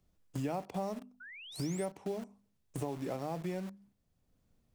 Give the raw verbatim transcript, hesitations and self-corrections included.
Japan, Singapur, Saudi-Arabien,